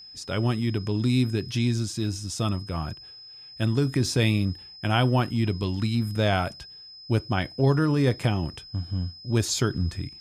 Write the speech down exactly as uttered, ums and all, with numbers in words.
I want you to believe that Jesus is the Son of God. And Luke is saying, and I want you to believe that with my orderly account, mm-hmm. with certainty.